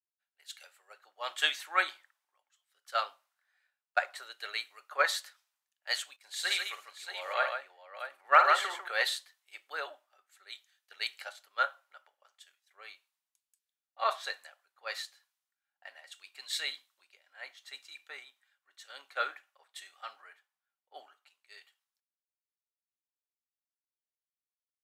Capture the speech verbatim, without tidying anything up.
Let's go for record one, two, three. Rolls off the tongue. Back to the delete request. As we can see, see from, from the U R I, U R I run, run this request, it will, hopefully, delete customer number one, two, three. I'll send that request. And as we can see, we get an H T T P return code of two hundred. All looking good.